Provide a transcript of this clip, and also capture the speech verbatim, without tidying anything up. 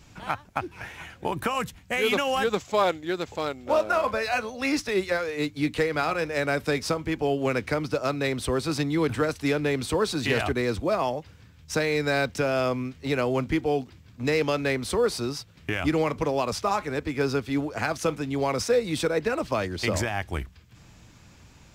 Well, Coach, hey, you're you the, know what? You're the fun. You're the fun. Well, uh, no, but at least it, uh, it, you came out, and, and I think some people, when it comes to unnamed sources, and you addressed the unnamed sources yeah. yesterday as well, saying that, um, you know, when people name unnamed sources, yeah. you don't want to put a lot of stock in it, because if you have something you want to say, you should identify yourself. Exactly.